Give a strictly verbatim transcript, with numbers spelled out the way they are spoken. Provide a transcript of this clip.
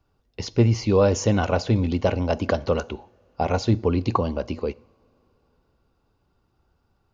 Espedizioa ez zen arrazoi militarrengatik antolatu, arrazoi politikoengatik bai.